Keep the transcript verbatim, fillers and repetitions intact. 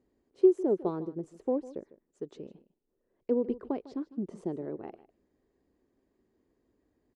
"She is so fond of Missus Forster," said she. "It will be quite shocking to send her away."